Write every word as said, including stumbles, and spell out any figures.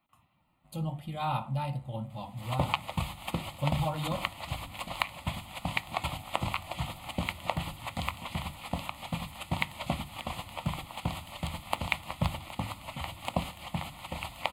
เจ้านกพิราบได้ตะโกนออกมาว่าคนทรยศ